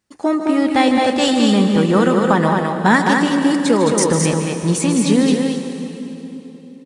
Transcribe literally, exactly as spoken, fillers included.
コンピュータエンターテインメントヨーロッパのマーケティング長を務め、にせんじゅういち